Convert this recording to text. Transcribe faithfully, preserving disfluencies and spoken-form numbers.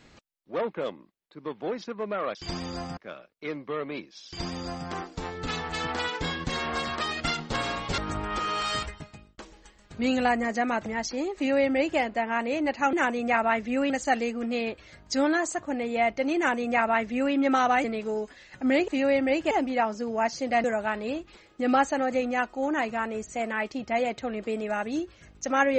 Welcome to the Voice of America in Burmese.မင်္ဂလာညချမ်းပါခင်ဗျာရှင် ဗွီအိုအေ အမေရိကန်အသံကနေ ၂၀၂၀ ညပိုင်း ဗွီအိုအေ ၂၄ ခုနှစ် ဇွန်လ ၁၇ ရက် တနင်္လာနေ့ညပိုင်း ဗွီအိုအေ မြန်မာပိုင်းတွေကို အမေရိကန် ဗွီအိုအေ အမေရိကန်ပြည်ထောင်စု ဝါရှင်တန်မြို့တော်ကနေ မြန်မာစံတော်ချိန် ည ၉ နာရီကနေ ၁၀ နာရီထိ တိုက်ရိုက်ထုတ်လွှင့်ပေးနေပါပြီ။ ကျမတို့